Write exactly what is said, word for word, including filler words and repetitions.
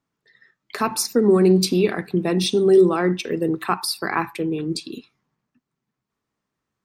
Cups for morning tea are conventionally larger than cups for afternoon tea.